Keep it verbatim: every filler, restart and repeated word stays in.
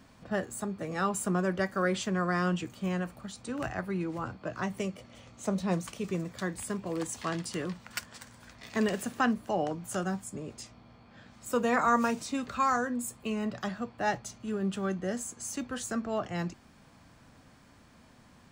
put something else, some other decoration around, you can. Of course, do whatever you want, but I think sometimes keeping the cards simple is fun too. And it's a fun fold, so that's neat. So there are my two cards, and I hope that you enjoyed this. Super simple and